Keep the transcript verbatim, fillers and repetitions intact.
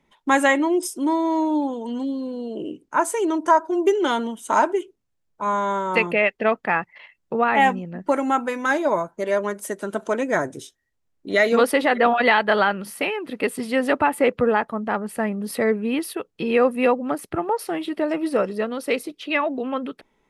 Mas aí não, não, não, assim, não tá combinando, sabe? Você Ah, quer trocar. Uai, é menina. por uma bem maior, queria uma de setenta polegadas. E aí eu, Você já deu uma olhada lá no centro? Que esses dias eu passei por lá quando estava saindo do serviço e eu vi algumas promoções de televisores. Eu não sei se tinha alguma do